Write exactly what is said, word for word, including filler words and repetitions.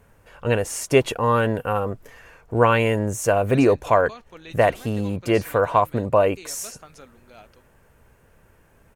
I'm going to stitch on um, Ryan's uh, video part that he did for Hoffman Bikes.